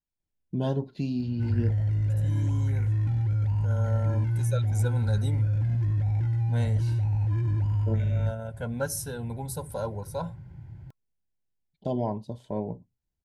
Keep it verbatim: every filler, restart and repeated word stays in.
بقاله كتير. كتير. آه، تسأل في الزمن القديم. ماشي. آه، كان ممثل نجوم صف أول صح؟ طبعا صف أول.